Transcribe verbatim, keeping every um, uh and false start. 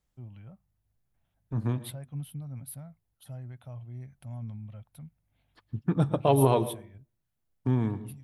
oluyor. Hı hı. Çay konusunda da mesela çay ve kahveyi tamamen bıraktım. Allah Filtre Allah. çayı, Hmm.